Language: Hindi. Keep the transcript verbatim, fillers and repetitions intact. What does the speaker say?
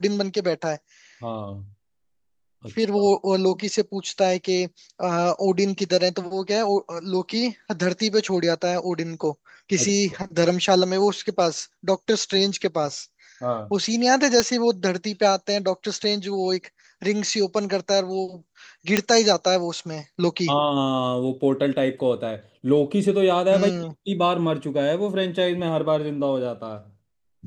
कैप्टन बन के बैठा है। हाँ फिर वो, अच्छा। वो लोकी से पूछता है कि आ, ओडिन किधर है, तो वो क्या है, ओ, लोकी धरती पे छोड़ जाता है ओडिन को किसी अच्छा। धर्मशाला में, वो उसके पास डॉक्टर स्ट्रेंज के पास। हाँ वो सीन याद है, जैसे वो धरती पे आते हैं, डॉक्टर स्ट्रेंज वो एक रिंग सी ओपन करता है और वो गिरता ही जाता है वो उसमें लोकी। हाँ, वो पोर्टल टाइप का होता है। लोकी से तो याद है भाई, हम्म। कितनी बार मर चुका है वो फ्रेंचाइज में, हर बार जिंदा हो जाता है।